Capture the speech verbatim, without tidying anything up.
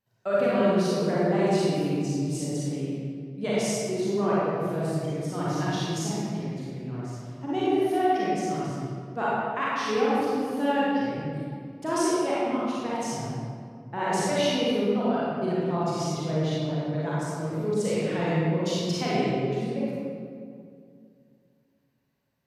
Again, I was sort of very later in things, and he said to me, yes, it's all right that the first drink's nice, and actually the second drink's really nice, and maybe the third drink's nice, but actually after the third drink, does it get much better? Uh, especially if you're not in a party situation where, where that's the way, if you're sitting at home watching telly, which is